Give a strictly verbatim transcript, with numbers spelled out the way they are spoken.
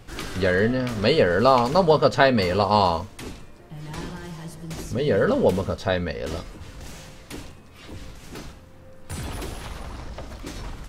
人呢？没人了，那我可猜没了啊！没人了，我们可猜没了。